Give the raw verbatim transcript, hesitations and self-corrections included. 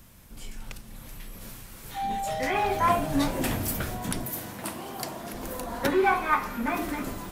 扉が閉まります。